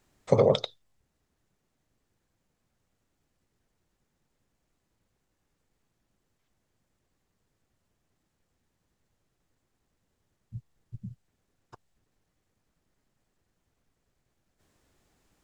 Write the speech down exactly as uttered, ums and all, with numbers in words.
فدورت.